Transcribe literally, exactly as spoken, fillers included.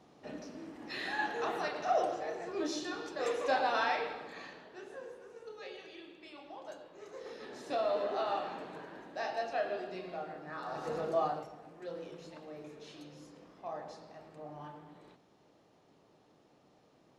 I was like, oh, that's a Michelle Stone. This is this is the way you, you be a woman. So um, that, that's what I really dig about her now. Like, there's a lot of really interesting ways that she's hard and drawn.